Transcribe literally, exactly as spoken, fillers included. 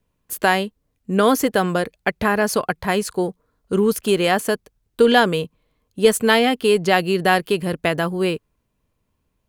ژتائے نو ستمبر اٹھارہ سو اٹھایس کو روس کی ریاست تُلّا میں یسنایا کے جاگیردار کے گھر پیدا ہوئے۔